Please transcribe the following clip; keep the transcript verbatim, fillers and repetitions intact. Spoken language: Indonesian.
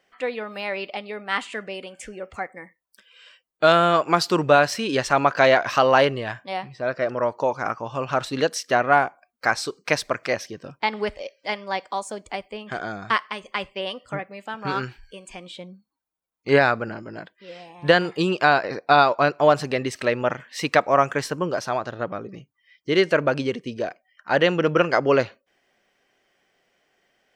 after you're married and you're masturbating to your partner? Uh, masturbasi ya sama kayak hal lain ya. Yeah. Misalnya kayak merokok, kayak alkohol harus dilihat secara kasus case per case gitu. And with it, and like also I think uh-uh. I, I I think correct me if I'm wrong, mm-hmm. intention. Iya benar-benar. Yeah. Dan uh, uh, once again disclaimer, sikap orang Kristen pun nggak sama terhadap hal ini. Jadi terbagi jadi tiga. Ada yang benar-benar nggak boleh.